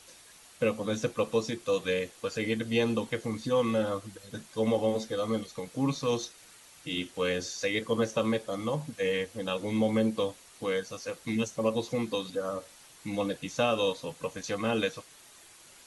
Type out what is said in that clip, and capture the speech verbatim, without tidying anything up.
pero con este propósito de pues seguir viendo qué funciona, ver cómo vamos quedando en los concursos y pues seguir con esta meta, ¿no? De en algún momento pues hacer unos trabajos juntos ya monetizados o profesionales o